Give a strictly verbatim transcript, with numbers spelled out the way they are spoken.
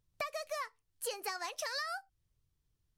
大哥哥，建造完成喽！